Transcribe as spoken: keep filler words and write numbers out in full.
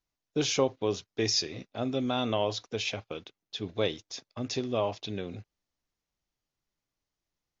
The shop was busy, and the man asked the shepherd to wait until the afternoon.